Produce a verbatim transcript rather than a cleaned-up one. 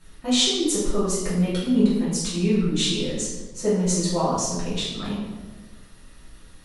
"I shouldn't suppose it could make any difference to you who she is," said Missus Wallace impatiently.